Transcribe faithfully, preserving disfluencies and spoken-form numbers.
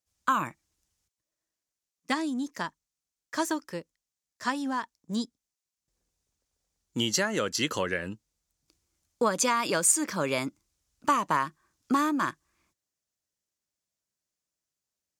二、だいに課、家族、会話に。你家有几口人？我家有四口人，爸爸、妈妈、